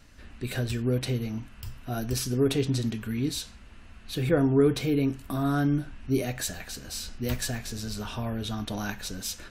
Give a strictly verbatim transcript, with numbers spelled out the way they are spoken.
because you're rotating. Uh, this is the rotations in degrees. So here I'm rotating on the x-axis. The x-axis is the horizontal axis.